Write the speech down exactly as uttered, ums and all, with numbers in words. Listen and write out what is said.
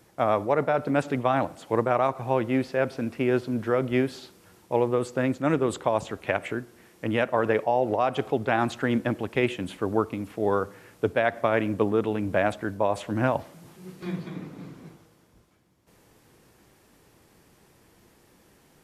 Uh, what about domestic violence? What about alcohol use, absenteeism, drug use, all of those things? None of those costs are captured, and yet are they all logical downstream implications for working for the backbiting, belittling bastard boss from hell?